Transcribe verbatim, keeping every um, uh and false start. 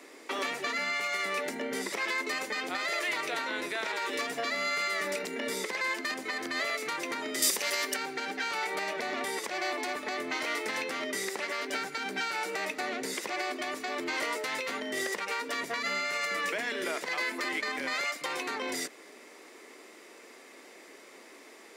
Bella Africa.